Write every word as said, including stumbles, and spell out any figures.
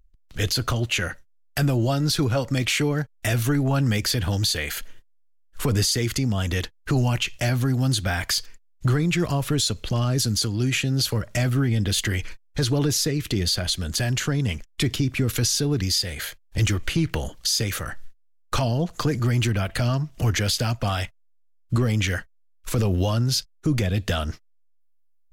It's a culture, and the ones who help make sure everyone makes it home safe. For the safety-minded who watch everyone's backs, Grainger offers supplies and solutions for every industry, as well as safety assessments and training to keep your facilities safe and your people safer. Call, click Grainger dot com, or just stop by. Grainger, for the ones who get it done.